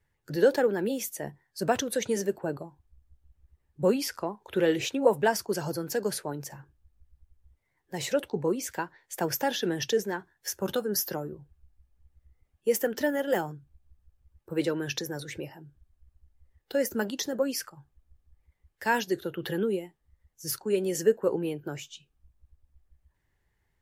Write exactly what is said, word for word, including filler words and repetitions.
Gdy dotarł na miejsce, zobaczył coś niezwykłego. Boisko, które lśniło w blasku zachodzącego słońca. Na środku boiska stał starszy mężczyzna w sportowym stroju. Jestem trener Leon, powiedział mężczyzna z uśmiechem. To jest magiczne boisko. Każdy, kto tu trenuje, zyskuje niezwykłe umiejętności.